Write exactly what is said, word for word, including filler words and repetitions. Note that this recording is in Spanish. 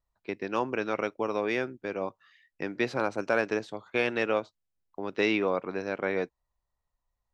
que te nombre, no recuerdo bien, pero empiezan a saltar entre esos géneros, como te digo, desde reggaetón